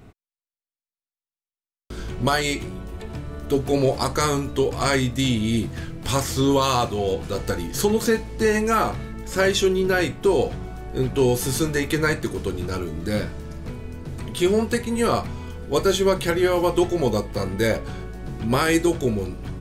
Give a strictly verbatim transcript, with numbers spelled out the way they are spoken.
マイドコモアカウント アイディー、パスワードだったり、その設定が最初にないと、うんと、進んでいけないってことになるんで、基本的には私はキャリアはドコモだったんで、マイドコモ